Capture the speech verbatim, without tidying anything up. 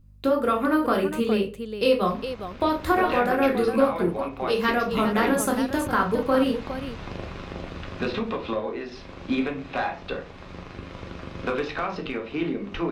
ତ ଗ୍ରହଣ କରିଥିଲେ ଏବଂ ପଥରଗଡ଼ର ଦୁର୍ଗକୁ ଏହାର ଭଣ୍ଡାର ସହିତ କାବୁ କରି The superflow is even faster. The viscosity of helium too